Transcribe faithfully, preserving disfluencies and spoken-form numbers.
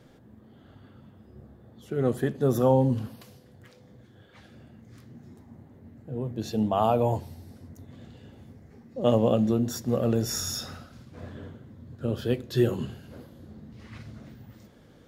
Schöner Fitnessraum. Ja, ein bisschen mager. Aber ansonsten alles perfekt hier.